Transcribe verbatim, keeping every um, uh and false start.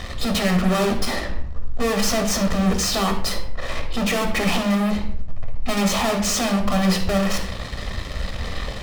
He turned white. Laura said something but stopped. He dropped her hand, and his head sank on his breast.